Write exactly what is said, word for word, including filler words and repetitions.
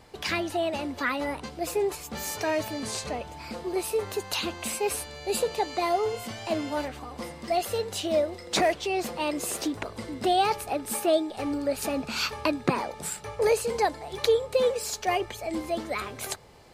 Kaizen and Violet. Listen to Stars and Stripes. Listen to Texas. Listen to Bells and Waterfalls. Listen to Churches and Steeples. Dance and sing and listen and bells. Listen to Making Things, Stripes and Zigzags.